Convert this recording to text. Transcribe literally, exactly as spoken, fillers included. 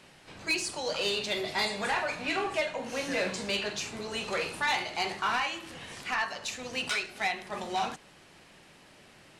preschool age and, and whatever, you don't get a window to make a truly great friend. And I have a truly great friend from a long time.